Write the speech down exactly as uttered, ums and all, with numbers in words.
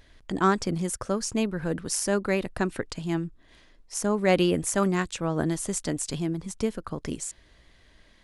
An aunt in his close neighborhood was so great a comfort to him, so ready and so natural an assistance to him in his difficulties.